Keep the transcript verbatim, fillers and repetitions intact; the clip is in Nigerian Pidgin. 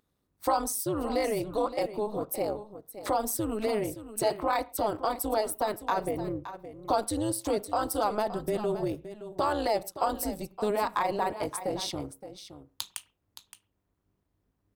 From Surulere, go Echo Hotel. From Surulere, take right turn onto Western Avenue. Continue straight onto Ahmadu Bello Way. Turn left onto Victoria Island Extension.